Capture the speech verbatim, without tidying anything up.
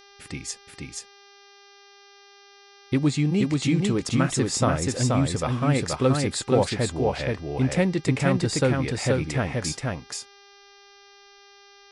fifties, fifties. It was unique, it was due, unique to its due massive to its size massive and size use of a high explosive, explosive squash head warhead, warhead intended to intended counter Soviet heavy tanks. Heavy tanks.